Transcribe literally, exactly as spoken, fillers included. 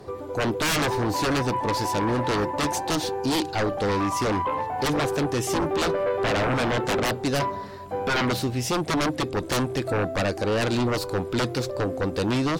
con todas las funciones de procesamiento de textos y autoedición. Es bastante simple para una nota rápida, pero lo suficientemente potente como para crear libros completos con contenidos